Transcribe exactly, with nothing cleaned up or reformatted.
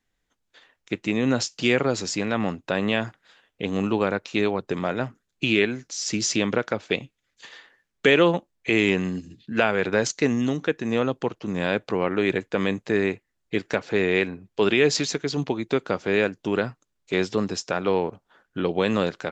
que tiene unas tierras así en la montaña, en un lugar aquí de Guatemala, y él sí siembra café, pero en- la verdad es que nunca he tenido la oportunidad de probarlo directamente el café de él. Podría decirse que es un poquito de café de altura, que es donde está lo, lo bueno del café.